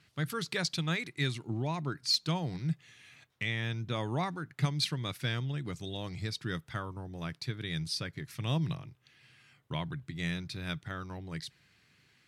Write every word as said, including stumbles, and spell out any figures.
My first guest tonight is Robert Stone, and uh, Robert comes from a family with a long history of paranormal activity and psychic phenomenon. Robert began to have paranormal experiences